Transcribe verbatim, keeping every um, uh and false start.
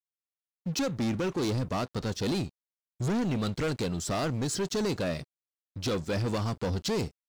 जब बीरबल को यह बात पता चली, वह निमंत्रण के अनुसार मिस्र चले गए। जब वह वहां पहुंचे